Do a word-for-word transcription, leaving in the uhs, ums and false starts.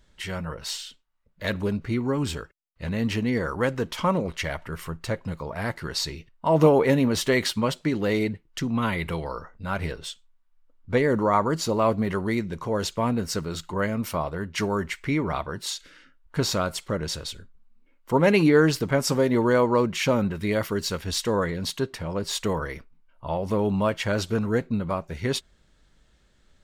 generous. Edwin P. Roser, an engineer, read the tunnel chapter for technical accuracy, although any mistakes must be laid to my door, not his. Bayard Roberts allowed me to read the correspondence of his grandfather, George P. Roberts, Cassatt's predecessor. For many years, the Pennsylvania Railroad shunned the efforts of historians to tell its story. Although much has been written about the history